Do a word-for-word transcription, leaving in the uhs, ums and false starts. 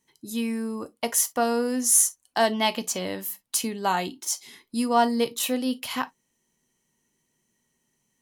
you expose a negative to light, you are literally cap-